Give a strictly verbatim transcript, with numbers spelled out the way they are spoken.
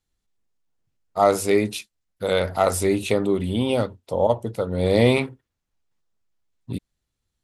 Azeite, é, azeite e andorinha, top também.